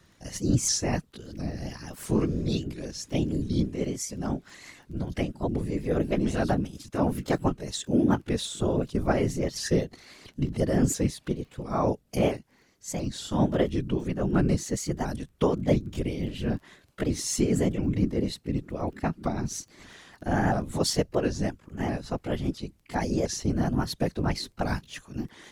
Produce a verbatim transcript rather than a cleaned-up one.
assim, insetos, né? Formigas, tem líderes, senão não tem como viver organizadamente. Então, o que acontece? Uma pessoa que vai exercer liderança espiritual é, sem sombra de dúvida, uma necessidade. Toda igreja precisa de um líder espiritual capaz. Uh, você, por exemplo, né, só para a gente cair assim, né, num aspecto mais prático, né,